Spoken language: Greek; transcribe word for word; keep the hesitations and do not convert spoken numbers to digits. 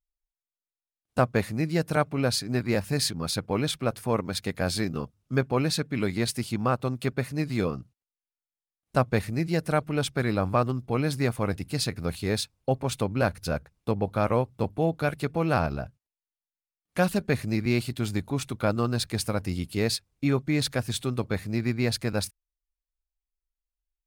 Τα παιχνίδια τράπουλας είναι διαθέσιμα σε πολλές πλατφόρμες και καζίνο, με πολλές επιλογές στοιχημάτων και παιχνιδιών. Τα παιχνίδια τράπουλας περιλαμβάνουν πολλές διαφορετικές εκδοχές, όπως το Blackjack, το Μποκαρό, το Poker και πολλά άλλα. Κάθε παιχνίδι έχει τους δικούς του κανόνες και στρατηγικές, οι οποίες καθιστούν το παιχνίδι διασκεδαστικό.